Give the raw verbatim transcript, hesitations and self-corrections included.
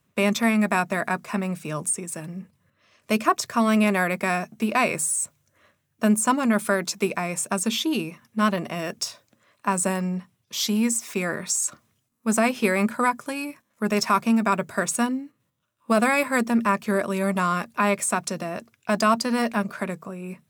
bantering about their upcoming field season. They kept calling Antarctica the ice. Then someone referred to the ice as a she, not an it, as in, she's fierce. Was I hearing correctly? Were they talking about a person? Whether I heard them accurately or not, I accepted it, adopted it uncritically,